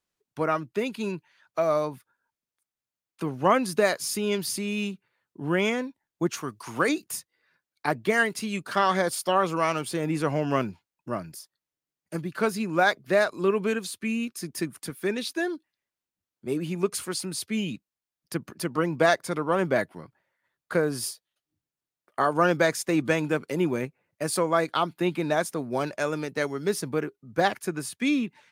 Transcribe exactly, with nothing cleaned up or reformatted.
but I'm thinking of the runs that C M C ran, which were great. I guarantee you Kyle had stars around him saying these are home run runs. And because he lacked that little bit of speed to, to, to finish them, maybe he looks for some speed to, to bring back to the running back room, because our running backs stay banged up anyway. And so, like, I'm thinking that's the one element that we're missing. But back to the speed,